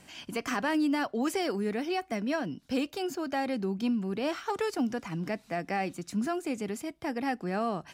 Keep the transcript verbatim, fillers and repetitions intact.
이제 가방이나 옷에 우유를 흘렸다면 베이킹소다를 녹인 물에 하루 정도 담갔다가 이제 중성세제로 세탁을 하고요.